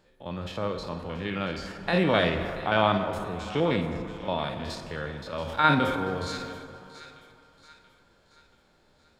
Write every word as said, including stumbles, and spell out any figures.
on the show at some point, who knows. Anyway, I am, of course, joined by Mister Kieran himself, and of course,